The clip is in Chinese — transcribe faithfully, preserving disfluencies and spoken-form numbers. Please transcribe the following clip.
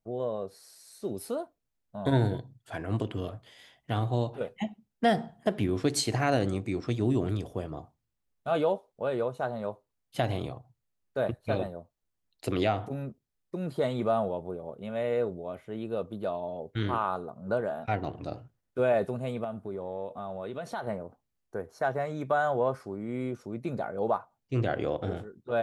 过四五次。嗯，嗯，反正不多。然后，对。哎，那那比如说其他的，你比如说游泳，你会吗？然后游我也游，夏天游。夏天游，对，夏天有游。怎么样？冬冬天一般我不游，因为我是一个比较嗯，怕冷的人。怕冷的。对，冬天一般不游啊，我一般夏天游。对，夏天一般我属于属于定点儿游吧。定点儿游，嗯